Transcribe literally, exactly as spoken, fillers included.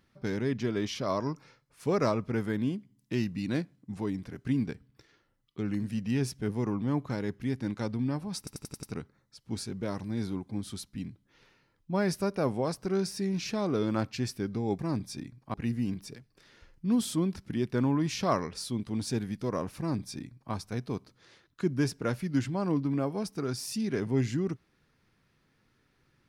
pe regele Charles, fără a-l preveni, ei bine, voi întreprinde. Îl invidiez pe vărul meu care are prieten ca dumneavoastră, spuse bearnezul cu un suspin. Maestatea voastră se înșală în aceste două pranței, a privințe. Nu sunt prietenul lui Charles, sunt un servitor al Franței, asta e tot. Cât despre a fi dușmanul dumneavoastră, sire, vă jur